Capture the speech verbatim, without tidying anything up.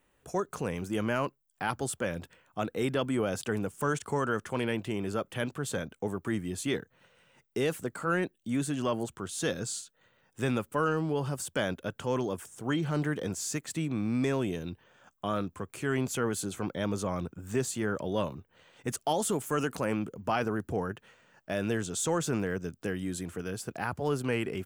Port claims the amount Apple spent on A W S during the first quarter of twenty nineteen is up ten percent over previous year. If the current usage levels persist, then the firm will have spent a total of three hundred sixty million dollars on procuring services from Amazon this year alone. It's also further claimed by the report, and there's a source in there that they're using for this, that Apple has made a